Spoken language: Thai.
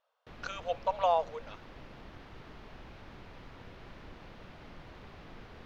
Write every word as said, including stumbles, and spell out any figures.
คือผมต้องรอคุณเหรอ